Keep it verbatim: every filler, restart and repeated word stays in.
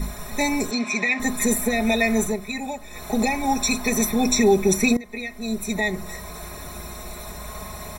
Инцидентът с Малена Замфирова. Кога научихте за случилото се и неприятния инцидент?